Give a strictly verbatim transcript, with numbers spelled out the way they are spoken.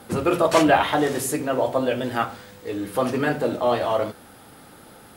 اذا قدرت اطلع احلل السيجنال واطلع منها الفاندمنتال اي ار ام